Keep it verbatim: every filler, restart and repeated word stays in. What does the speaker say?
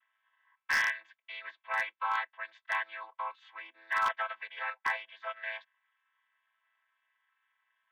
And he was played by Prince Daniel of Sweden. Now, I've done a video ages on this.